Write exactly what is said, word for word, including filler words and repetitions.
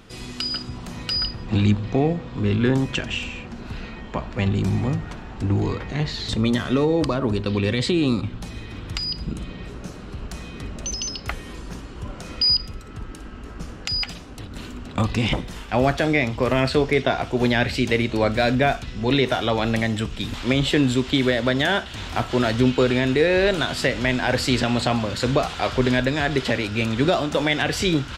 Lipo balloon charge empat koma lima dua S. Seminyak low baru kita boleh racing. Okey, awak macam geng, korang rasa okey tak aku punya R C tadi tu? Agak-agak boleh tak lawan dengan Zuki? Mention Zuki banyak-banyak. Aku nak jumpa dengan dia, nak set main R C sama-sama. Sebab aku dengar-dengar dia cari geng juga untuk main R C.